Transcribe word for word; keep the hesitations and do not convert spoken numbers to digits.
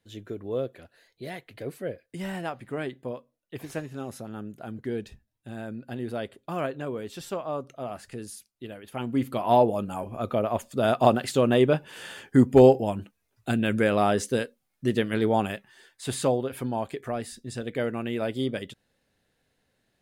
as a good worker, yeah, I could go for it. Yeah, that'd be great. But if it's anything else, then I'm I'm good. Um, and he was like, all right, no worries. Just thought I'd, I'd ask because, you know, it's fine. We've got our one now. I got it off the, our next door neighbour who bought one and then realised that they didn't really want it. So sold it for market price instead of going on like eBay.